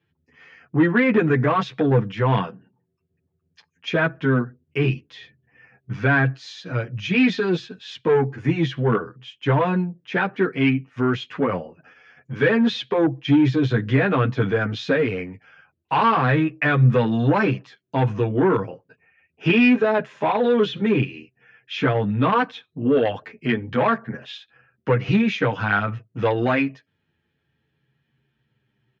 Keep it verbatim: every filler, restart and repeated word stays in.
We read in the Gospel of John, chapter eight, that uh, Jesus spoke these words. John chapter eight, verse twelve. Then spoke Jesus again unto them, saying, I am the light of the world. He that follows me shall not walk in darkness, but he shall have the light